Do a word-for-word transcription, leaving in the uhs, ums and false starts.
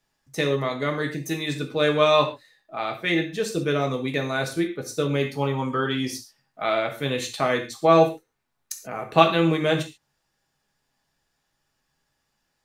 Taylor Montgomery continues to play well. Uh, faded just a bit on the weekend last week, but still made twenty-one birdies. Uh, finished tied twelfth. Uh, Putnam, we mentioned.